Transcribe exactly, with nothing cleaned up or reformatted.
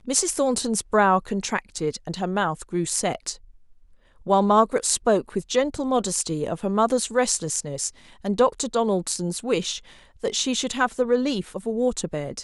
Missus Thornton's brow contracted and her mouth grew set, while Margaret spoke with gentle modesty of her mother's restlessness and Doctor Donaldson's wish that she should have the relief of a waterbed.